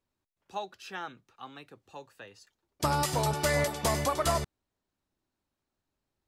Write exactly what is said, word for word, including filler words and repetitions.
PogChamp. I'll make a pog face.